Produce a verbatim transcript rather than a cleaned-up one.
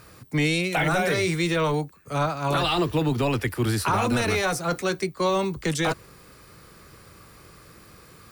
My, tak Andrej ich videl, ale... Ale áno, klobúk dole, tie kurzy sú Almeria nádherné. S Atletikom, keďže...